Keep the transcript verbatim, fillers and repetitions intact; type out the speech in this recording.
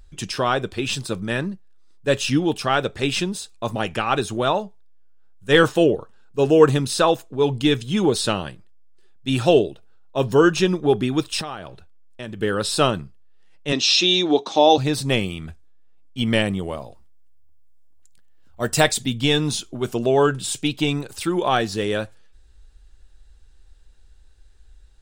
to try the patience of men, that you will try the patience of my God as well? Therefore, the Lord himself will give you a sign. Behold, a virgin will be with child, and bear a son, and she will call his name Emmanuel. Our text begins with the Lord speaking through Isaiah